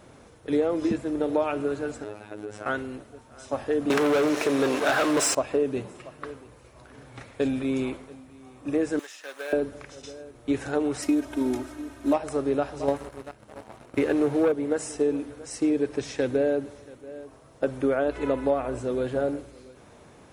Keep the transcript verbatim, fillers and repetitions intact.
اليوم بإذن من الله عز وجل سنتحدث عن صحيبي هو يمكن من أهم الصحيبة اللي لازم الشباب يفهموا سيرته لحظة بلحظة، لأنه هو بيمثل سيرة الشباب الدعاة إلى الله عز وجل